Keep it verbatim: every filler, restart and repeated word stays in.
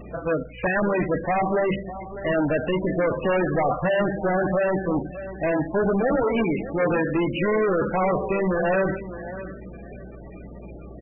the families accomplished, and that they could tell stories about parents, grandparents, and, and for the Middle East, whether it be Jew or Palestinian or Arab,